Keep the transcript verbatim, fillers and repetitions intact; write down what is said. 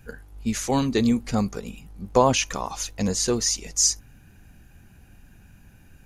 He formed a new company, Boshcoff and Associates.